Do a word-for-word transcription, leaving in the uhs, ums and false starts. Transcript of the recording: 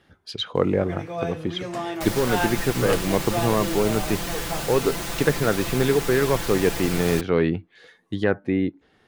σε σχόλια, αλλά θα το αφήσω. Λοιπόν, επειδή ξεφεύγουμε, αυτό που θέλω να πω είναι ότι. Όντως, κοίταξε να δεις, είναι λίγο περίεργο αυτό για την ζωή. Γιατί